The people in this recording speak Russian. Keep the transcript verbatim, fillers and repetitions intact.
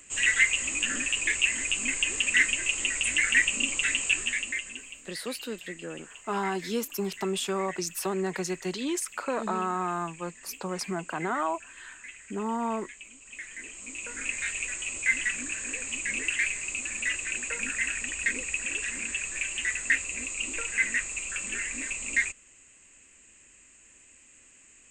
Присутствует в регионе? А, есть у них там еще оппозиционная газета «Риск», угу. а, вот сто восьмой канал, но...